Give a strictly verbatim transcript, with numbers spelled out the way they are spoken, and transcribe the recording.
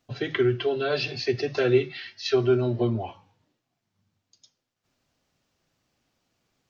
fait que le tournage s'est étalé sur de nombreux mois.